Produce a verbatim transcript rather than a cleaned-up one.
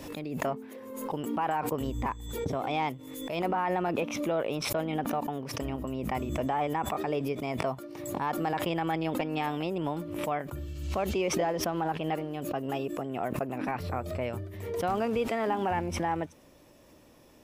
nyo dito kum para kumita. So ayan, kayo na bahala mag-explore. Install nyo na to kung gusto nyo kumita dito dahil napaka-legit na ito. At malaki naman yung kanyang minimum for forty U S dollars. So malaki na rin yun pag naipon nyo or pag naka-cash out kayo. So hanggang dito na lang. Maraming salamat.